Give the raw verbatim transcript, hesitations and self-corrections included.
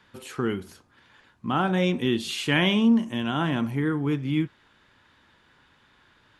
Truth. My name is Shane, and I am here with you